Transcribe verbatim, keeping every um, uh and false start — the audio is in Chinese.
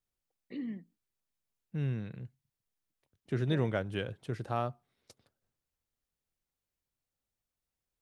嗯，就是那种对，感觉，就是他